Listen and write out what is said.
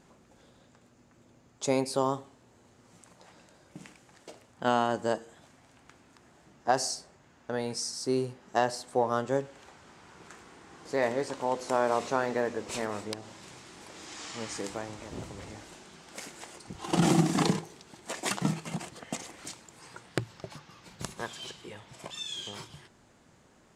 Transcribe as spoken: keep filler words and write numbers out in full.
chainsaw, uh, the S, I mean C S four hundred. So yeah, here's the cold start. I'll try and get a good camera view. Let me see if I can get it over here. That's a good view. Yeah.